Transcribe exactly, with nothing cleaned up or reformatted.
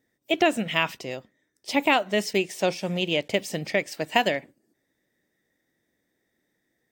It doesn't have to. Check out this week's social media tips and tricks with Heather.